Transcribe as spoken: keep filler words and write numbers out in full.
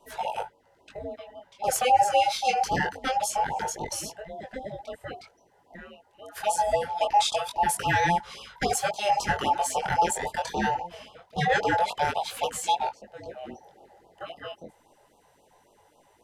Deswegen sehe ich jeden Tag ein bisschen anders aus. Frisur, Lippenstift, Mascara, alles wird jeden Tag ein bisschen anders aufgetragen. Aber dadurch bleibe ich flexibel.